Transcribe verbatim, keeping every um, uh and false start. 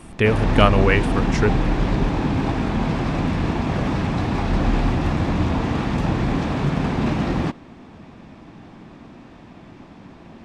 Dale had gone away for a trip.